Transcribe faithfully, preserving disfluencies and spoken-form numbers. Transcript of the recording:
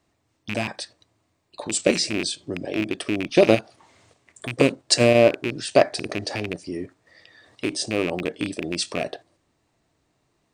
that equal spacings remain between each other, but uh, with respect to the container view, it's no longer evenly spread.